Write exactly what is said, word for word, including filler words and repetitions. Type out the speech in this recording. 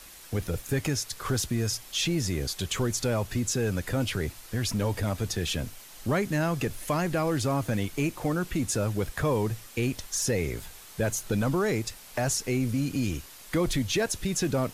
With the thickest, crispiest, cheesiest Detroit-style pizza in the country, there's no competition. Right now, get five dollars off any eight-corner pizza with code eight save. That's the number eight, S A V E. Go to jets pizza dot